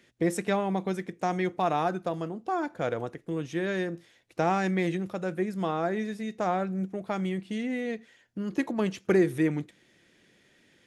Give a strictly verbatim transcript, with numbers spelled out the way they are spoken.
Pensa que é uma coisa que tá meio parada e tal, mas não tá, cara. É uma tecnologia que tá emergindo cada vez mais e tá indo pra um caminho que não tem como a gente prever muito